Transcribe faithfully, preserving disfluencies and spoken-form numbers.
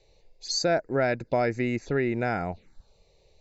Set red by V three now.